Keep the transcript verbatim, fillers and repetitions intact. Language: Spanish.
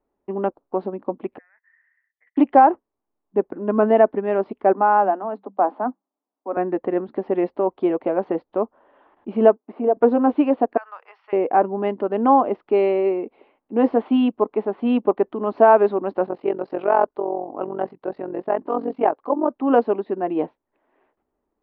una cosa muy complicada. Explicar de, de manera primero así calmada, ¿no? Esto pasa, por ende tenemos que hacer esto o quiero que hagas esto. Y si la, si la persona sigue sacando ese argumento de no, es que no es así, porque es así, porque tú no sabes o no estás haciendo hace rato, o alguna situación de esa, entonces ya, ¿cómo tú la solucionarías?